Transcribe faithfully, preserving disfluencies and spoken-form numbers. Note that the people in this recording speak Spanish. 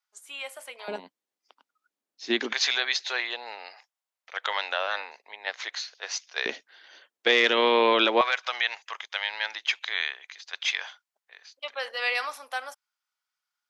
Sí, esa señora. Mm. Sí, creo que sí la he visto ahí en recomendada en mi Netflix, este, pero la voy a ver también porque también me han dicho que, que está chida. Este. Sí, pues deberíamos juntarnos